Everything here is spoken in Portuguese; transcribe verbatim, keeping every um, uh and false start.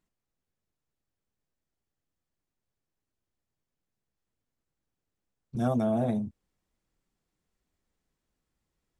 Não, não, é.